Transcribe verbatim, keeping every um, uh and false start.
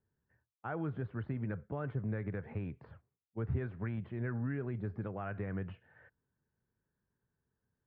I was just receiving a bunch of negative hate with his reach, and it really just did a lot of damage.